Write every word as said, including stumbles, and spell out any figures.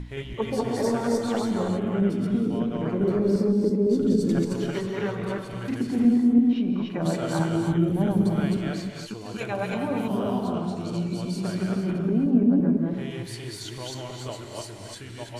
Hey, you use sensors and parameters and parameters such as temperature, Hey, you see scroll results in two boxes.